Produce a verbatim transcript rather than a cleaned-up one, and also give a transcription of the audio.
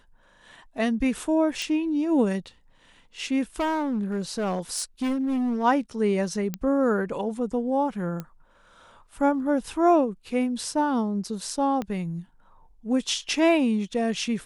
and before she knew it, she found herself skimming lightly as a bird over the water. From her throat came sounds of sobbing, which changed as she